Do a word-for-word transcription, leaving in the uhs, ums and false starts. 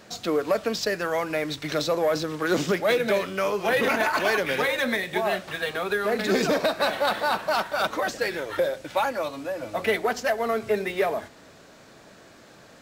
Do it. Let them say their own names because otherwise everybody will think they don't know them. Wait a minute. Wait a minute. Wait a minute. Do they, do they know their own they names? Do. Of course they do. If I know them, they know them. Okay, what's that one on, in the yellow?